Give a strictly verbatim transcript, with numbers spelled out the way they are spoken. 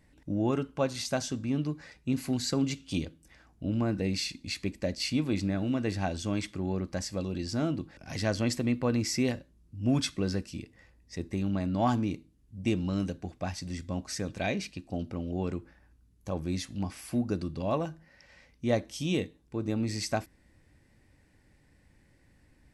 O ouro pode estar subindo em função de quê? Uma das expectativas, né, uma das razões para o ouro estar se valorizando, as razões também podem ser múltiplas aqui. Você tem uma enorme demanda por parte dos bancos centrais que compram ouro, talvez uma fuga do dólar. E aqui podemos estar